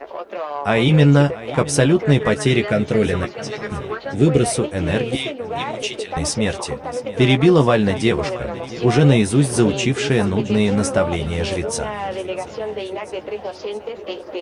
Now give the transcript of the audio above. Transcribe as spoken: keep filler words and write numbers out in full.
А именно, к абсолютной потере контроля над телом, выбросу энергии и мучительной смерти, перебила Вальна девушка, уже наизусть заучившая нудные наставления жреца.